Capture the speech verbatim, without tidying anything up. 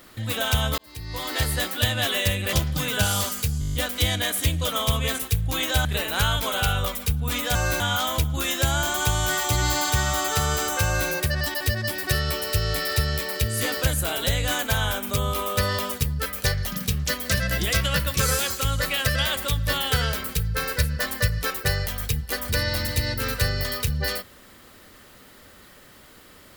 Cuidado con ese plebe alegre, cuidado, ya tiene cinco novias, cuidado, que enamorado, cuidado, cuidado. Siempre sale ganando. Y ahí te vas, compa Roberto, no te quedas atrás, compa.